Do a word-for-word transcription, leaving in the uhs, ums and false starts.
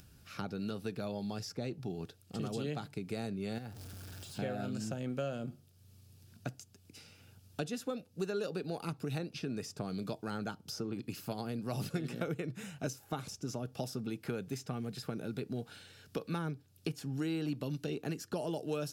had another go on my skateboard. And Did I went you? back again, yeah. Did you go um, around the same berm? I, t- I just went with a little bit more apprehension this time and got round absolutely fine rather than yeah. going as fast as I possibly could. This time I just went a bit more. But man, it's really bumpy and it's got a lot worse.